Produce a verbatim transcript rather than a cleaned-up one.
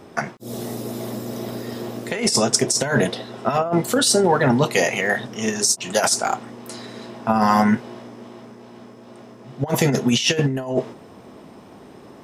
Okay, so let's get started. Um, first thing we're going to look at here is your desktop. Um, one thing that we should know